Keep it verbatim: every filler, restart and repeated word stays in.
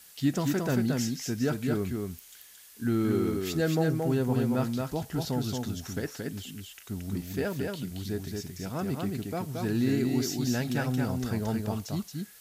qui est en qui fait, est en un, fait mix, un mix, c'est-à-dire, c'est-à-dire que, que le, finalement, finalement, vous pourriez avoir une marque qui porte le sens de ce que vous faites, de ce que vous voulez faire, de qui vous êtes, et cetera, mais quelque part, vous allez aussi l'incarner en très grande partie